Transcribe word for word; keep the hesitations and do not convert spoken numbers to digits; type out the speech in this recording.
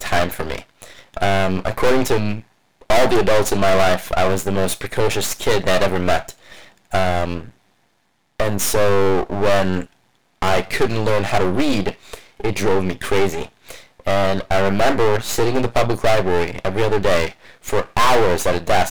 time for me. Um, according to all the adults in my life, I was the most precocious kid I'd ever met. Um, and so when I couldn't learn how to read, it drove me crazy. And I remember sitting in the public library every other day for hours at a desk